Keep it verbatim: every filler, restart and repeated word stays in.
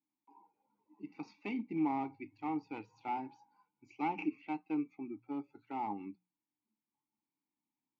It was faintly marked with transverse stripes and slightly flattened from the perfect round.